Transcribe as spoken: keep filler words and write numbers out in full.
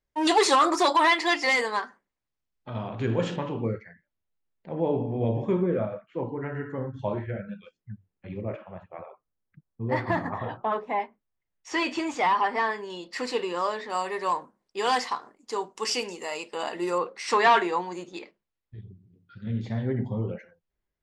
你不喜欢坐过山车之类的吗？啊，对，我喜欢坐过山车，但我我不会为了坐过山车专门跑一圈那个嗯游乐场乱七八糟的，我觉得很麻烦。OK，所以听起来好像你出去旅游的时候，这种游乐场就不是你的一个旅游首要旅游目的地。嗯，可能以前有女朋友的时候。